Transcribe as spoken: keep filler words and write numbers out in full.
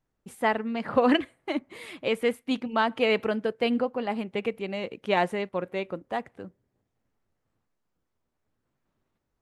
Pisar mejor ese estigma que de pronto tengo con la gente que tiene, que hace deporte de contacto.